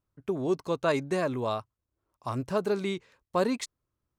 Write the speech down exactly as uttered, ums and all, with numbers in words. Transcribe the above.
ಓದ್ಕೊತಾ ಇದ್ದೆ ಅಲ್ವಾ, ಅಂಥಾದ್ರಲ್ಲಿ ಪರೀಕ್ಷೆ